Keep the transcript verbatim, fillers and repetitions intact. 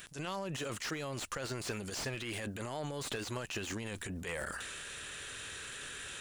The knowledge of Trion's presence in the vicinity had been almost as much as Rena could bear.